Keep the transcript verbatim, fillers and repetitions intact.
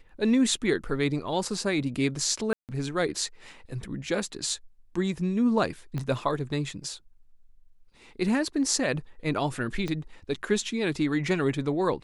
A new spirit pervading all society gave the slave his rights, and through justice breathed new life into the heart of nations. It has been said, and often repeated, that Christianity regenerated the world.